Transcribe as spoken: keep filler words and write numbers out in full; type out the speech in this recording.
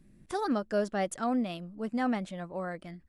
Tillamook goes by its own name, with no mention of Oregon.